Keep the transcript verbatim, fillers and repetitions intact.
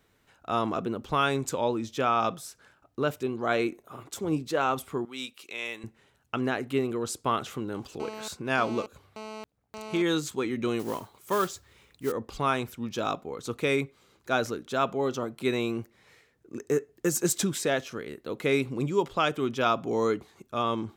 Um, I've been applying to all these jobs left and right, uh, twenty jobs per week, and I'm not getting a response from the employers. Now, look, here's what you're doing wrong. First, you're applying through job boards, okay? Guys, look, job boards are getting, it, it's, it's too saturated, okay? When you apply through a job board, um,